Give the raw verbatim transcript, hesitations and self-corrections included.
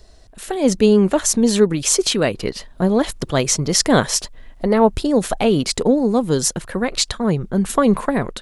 Affairs being thus miserably situated, I left the place in disgust, and now appeal for aid to all lovers of correct time and fine kraut.